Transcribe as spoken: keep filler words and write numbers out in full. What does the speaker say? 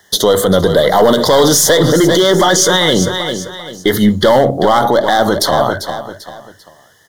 Story for another day. I want to close this segment again by saying, if you don't rock with Avatar,